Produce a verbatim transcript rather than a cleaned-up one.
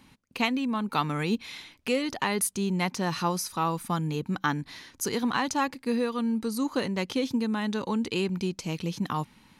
Candy Montgomery gilt als die nette Hausfrau von nebenan. Zu ihrem Alltag gehören Besuche in der Kirchengemeinde und eben die täglichen Aufgaben.